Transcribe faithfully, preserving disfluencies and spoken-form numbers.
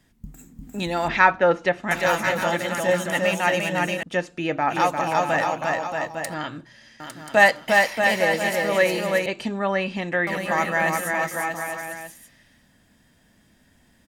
you know, have those different um, indulgences, and it may not even not even just be about alcohol, but but but um, but but but it is it's really it can really hinder your progress.